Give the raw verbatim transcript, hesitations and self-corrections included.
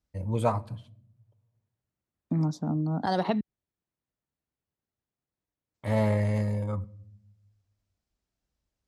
وزعتر. ما شاء الله، انا بحب. آه